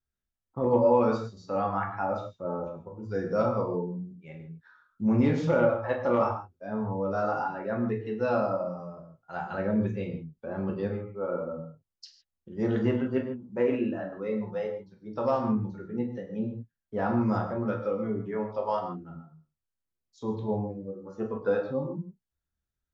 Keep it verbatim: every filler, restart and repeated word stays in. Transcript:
هو اه يس الصراحة معاك حق في في حوار زي ده. هو يعني منير في حتة لوحده، فاهم؟ هو لا لا على جنب كده، على على جنب تاني، فاهم؟ غير غير غير غير باقي الألوان وباقي المطربين. طبعا المطربين التانيين يا عم كامل احترامي وليهم طبعا، صوتهم والموسيقى بتاعتهم